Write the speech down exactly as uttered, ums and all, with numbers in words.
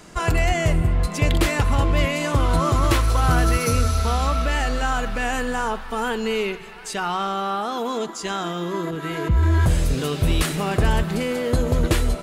যেতে হবে ও পারে ও বেলার বেলা পানে চাও চাও রে নদী ভরা ঢেউ